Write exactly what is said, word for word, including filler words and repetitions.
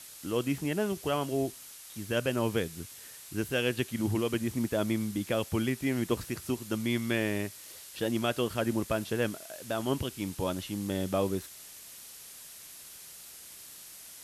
לא דיסני אלינו, כולם אמרו, כי זה הבן העובד. זה סרט שכאילו הוא לא בדיסני מטעמים בעיקר פוליטיים, מתוך סכסוך דמים אה, שאנימטור אחד עם אולפן שלם. בהמון פרקים פה אנשים אה, באו